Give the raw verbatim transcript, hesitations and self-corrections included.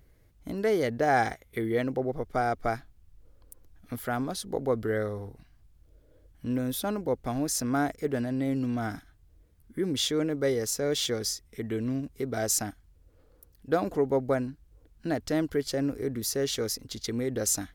Ndɛ yɛ da a awia no bɔbɔ papaapa. Mframa so bɔbɔ brɛoo. Ndɔnsuan bɔ pa ho sema aduanan anum a wimuhyew no bɛyɛ celsius aduonu ebiasa. Dɔm koro bɔbɔ no na temperature no edu celsius nkyekyɛmu aduasa.